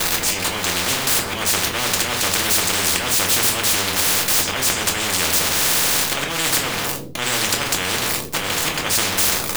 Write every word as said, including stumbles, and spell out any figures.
ținut de nimic, să rămas curat, gata, trebuie să trăiesc viața, ce facem? Hai să ne trăim viața. Adevărul că, în realitate, contrasens,